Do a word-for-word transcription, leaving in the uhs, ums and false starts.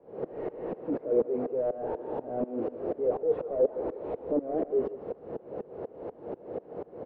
So a big, uh, um, yeah, horse coat on your average.